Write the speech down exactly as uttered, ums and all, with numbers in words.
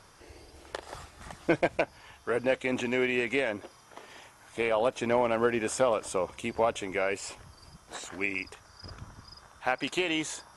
Redneck ingenuity again. Okay, I'll let you know when I'm ready to sell it, so keep watching, guys. Sweet. Happy kitties!